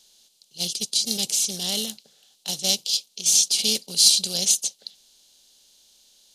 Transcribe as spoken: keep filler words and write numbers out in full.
L'altitude maximale avec est située au sud-ouest.